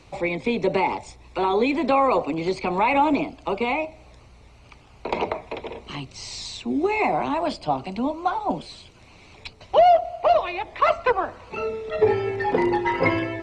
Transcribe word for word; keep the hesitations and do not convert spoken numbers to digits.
free and feed the bats. But I'll leave the door open. You just come right on in, okay? I swear I was talking to a mouse. Oh, boy, a customer!